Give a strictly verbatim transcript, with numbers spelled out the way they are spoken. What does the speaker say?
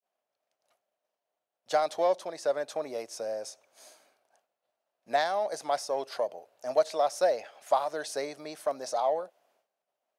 John twelve, twenty-seven and twenty-eight says, now is my soul troubled, and what shall I say? Father, save me from this hour.